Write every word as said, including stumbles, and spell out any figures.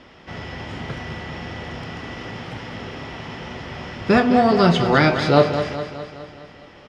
That more or less wraps up